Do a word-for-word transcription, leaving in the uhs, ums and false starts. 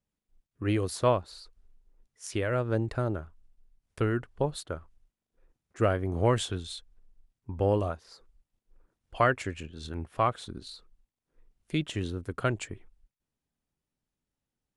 Rio Sauce, Sierra Ventana, Third Posta, Driving Horses, Bolas, Partridges and Foxes, Features of the Country.